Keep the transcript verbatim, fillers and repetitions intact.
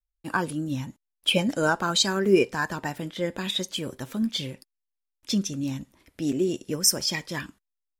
二零二零年全额报销率达到 百分之八十九 的峰值，近几年比例有所下降，